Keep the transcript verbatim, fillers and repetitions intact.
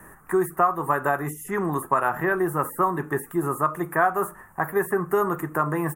que o Estado vai dar estímulos para a realização de pesquisas aplicadas, acrescentando que também